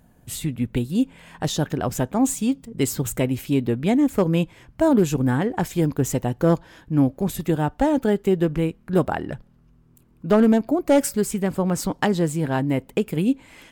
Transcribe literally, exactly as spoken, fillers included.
Sud du pays, Al-Sharq al-Awsat en cite des sources qualifiées de bien informées par le journal affirment que cet accord ne constituera pas un traité de blé global. Dans le même contexte, le site d'information Al Jazeera Net écrit